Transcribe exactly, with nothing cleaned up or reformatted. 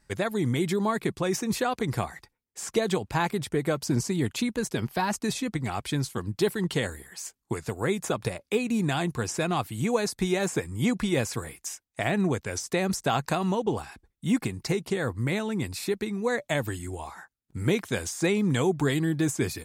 with every major marketplace and shopping cart. Schedule package pickups and see your cheapest and fastest shipping options from different carriers, with rates up to eighty-nine percent off U S P S and U P S rates. And with the Stamps dot com mobile app, you can take care of mailing and shipping wherever you are. Make the same no-brainer decision